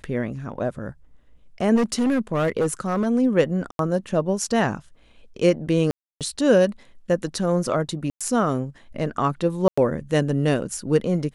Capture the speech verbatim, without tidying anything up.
appearing, however, and the tenor part is commonly written on the treble staff, it being understood that the tones are to be sung an octave lower than the notes would indicate.